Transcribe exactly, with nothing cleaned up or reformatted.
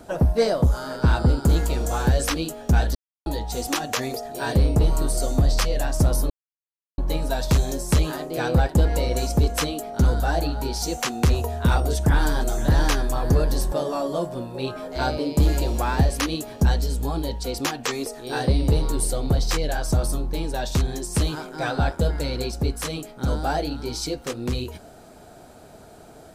I feel. I've been thinking, why it's me? I just wanna chase my dreams. I done been through so much shit. I saw some things I shouldn't seen. Got locked up at age fifteen. Nobody did shit for me. I was crying, I'm dying. My world just fell all over me. I've been thinking, why it's me? I just wanna chase my dreams. I done been through so much shit. I saw some things I shouldn't seen. Got locked up at age fifteen. Nobody did shit for me.